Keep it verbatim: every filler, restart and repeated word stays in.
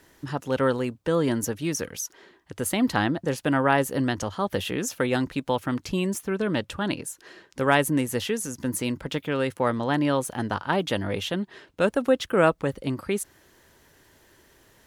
have literally billions of users. At the same time, there's been a rise in mental health issues for young people from teens through their mid-twenties. The rise in these issues has been seen particularly for millennials and the I generation, both of which grew up with increased